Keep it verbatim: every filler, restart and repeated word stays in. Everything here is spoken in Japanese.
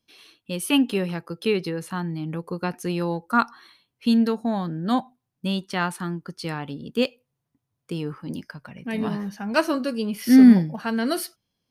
えー、せんきゅうひゃくきゅうじゅうさんねんろくがつようか、フィンドホーンのネイチャーサンクチュアリーでっていう風に書かれてます。マリオンさんがその時にそのお花の